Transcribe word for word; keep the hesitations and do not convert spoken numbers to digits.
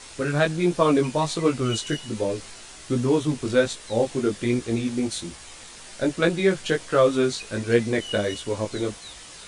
but it had been found impossible to restrict the ball to those who possessed or could obtain an evening suit, and plenty of check trousers and red neckties were hopping up